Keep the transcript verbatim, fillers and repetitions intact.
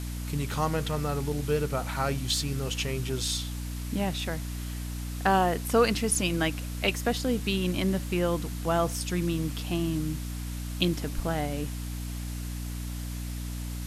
Can you comment on that a little bit about how you've seen those changes? Yeah, sure. Uh, it's so interesting, like, especially being in the field while streaming came into play.